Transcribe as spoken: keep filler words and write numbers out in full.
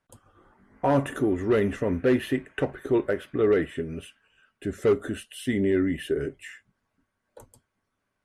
Articles range from basic topical explorations to focused senior research.